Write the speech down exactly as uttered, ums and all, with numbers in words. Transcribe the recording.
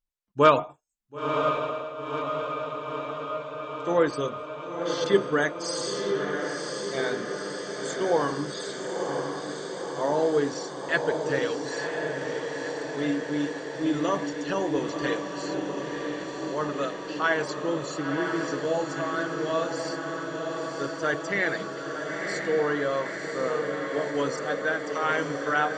Well, stories of shipwrecks and storms are always epic tales. We, we, we love to tell those tales. One of the highest grossing movies of all time was the Titanic, the story of uh, what was at that time perhaps